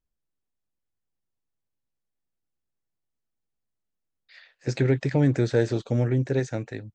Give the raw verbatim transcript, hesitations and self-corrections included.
Es que prácticamente, o sea, eso es como lo interesante.